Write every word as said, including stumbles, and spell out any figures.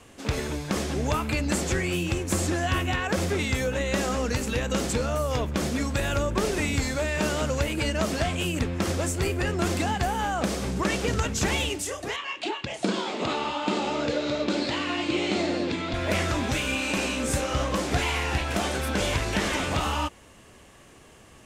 Walking the streets, I got a feeling it's leather tough, you better believe it. Waking up late, asleep in the gutter, breaking the chains, you better cut me some. Heart of a lion and the wings of a bat, 'cause it's me, I got heart.